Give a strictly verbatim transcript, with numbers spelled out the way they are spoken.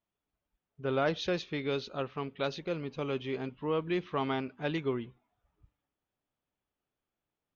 The life-size figures are from classical mythology and probably from an allegory.